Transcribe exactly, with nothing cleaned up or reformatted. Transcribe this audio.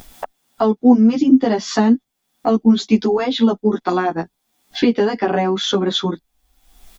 El punt més interessant el constitueix la portalada, feta de carreus sobresortint.